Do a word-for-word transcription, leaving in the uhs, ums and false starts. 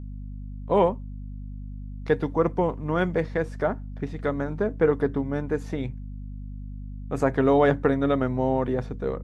O que tu cuerpo no envejezca físicamente, pero que tu mente sí. O sea, que luego vayas perdiendo la memoria, se te va.